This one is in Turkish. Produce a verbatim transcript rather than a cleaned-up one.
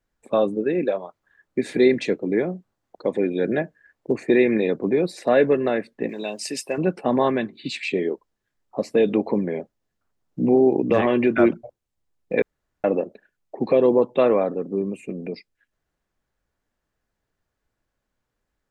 Fazla değil ama bir frame çakılıyor kafa üzerine. Bu frame ile yapılıyor. CyberKnife denilen sistemde tamamen hiçbir şey yok. Hastaya dokunmuyor. Bu daha Direkt önce duy dışarıdan. evet, KUKA robotlar vardır, duymuşsundur.